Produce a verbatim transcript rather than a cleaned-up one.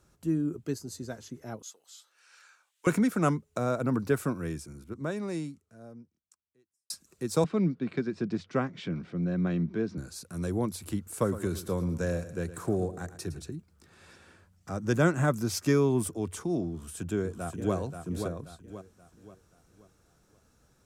do businesses actually outsource? Well, it can be for a, num- uh, a number of different reasons, but mainly um, it's, it's often because it's a distraction from their main business and they want to keep focused on their, their core activity. Uh, they don't have the skills or tools to do it that well themselves.